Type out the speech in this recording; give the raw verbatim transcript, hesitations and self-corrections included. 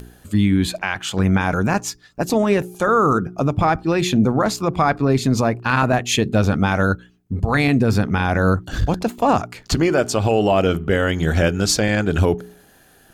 views actually matter. That's that's only a third of the population. The rest of the population is like, ah, that shit doesn't matter. Brand doesn't matter. What the fuck? To me, that's a whole lot of burying your head in the sand and hope